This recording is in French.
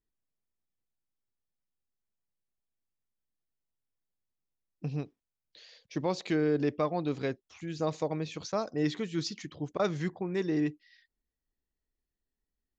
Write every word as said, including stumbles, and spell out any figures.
Mhm. Tu penses que les parents devraient être plus informés sur ça? Mais est-ce que tu aussi tu trouves pas, vu qu'on est les...